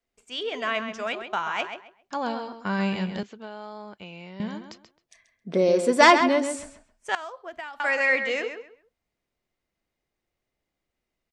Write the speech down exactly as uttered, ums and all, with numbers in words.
Stacy, and I'm joined by. Hello, I am Isabel, and This is Agnes. So, without further ado,